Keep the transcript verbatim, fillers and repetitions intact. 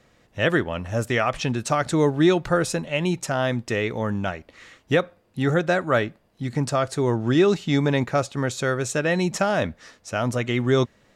Everyone has the option to talk to a real person anytime, day or night. Yep, you heard that right. You can talk to a real human in customer service at any time. Sounds like a real